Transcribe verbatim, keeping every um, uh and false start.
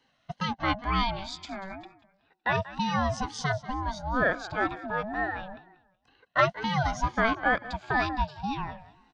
I think my brain is turned. I feel as if something was lost out of my mind. I feel as if I ought to find it here.